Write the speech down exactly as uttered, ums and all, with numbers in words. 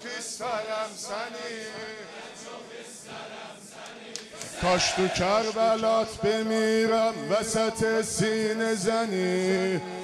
isterim seni, kaç tu Kerbelat bemirim vesat sine zeni.